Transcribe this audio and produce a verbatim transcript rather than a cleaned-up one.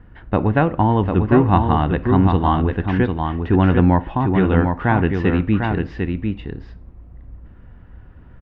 But without all of but the brouhaha that comes along with a trip to one of the more popular, more crowded city beaches.